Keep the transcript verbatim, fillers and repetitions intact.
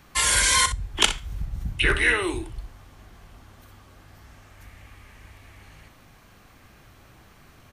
Pew pew!